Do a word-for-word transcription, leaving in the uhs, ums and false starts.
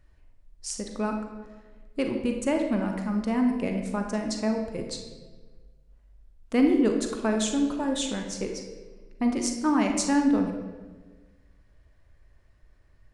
said Gluck. "It will be dead when I come down again if I don't help it." Then he looked closer and closer at it, and its eye turned on him.